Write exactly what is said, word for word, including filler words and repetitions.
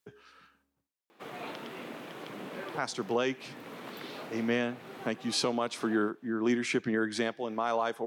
Pastor Blake, amen. Thank you so much for your, your leadership and your example in my life